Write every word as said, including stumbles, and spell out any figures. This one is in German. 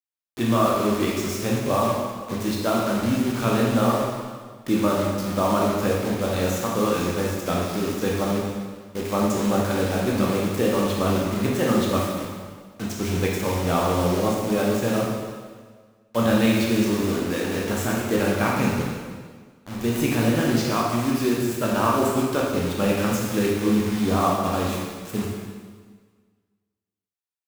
immer irgendwie existent war und sich dann an diesem Kalender, den man zum damaligen Zeitpunkt dann erst hatte, also ich weiß jetzt gar nicht, seit wann, seit wann es unseren Kalender gibt, aber den gibt es ja noch nicht mal, den gibt es ja noch nicht mal inzwischen sechstausend Jahre oder sowas, ja, das ist ja dann. Und dann denke ich mir so, das sagt ja dann gar keinen Sinn. Wenn es den Kalender nicht gab, wie willst du jetzt dann darauf rückdatieren? Ich meine, kannst du vielleicht irgendwie, ja, aber ich finde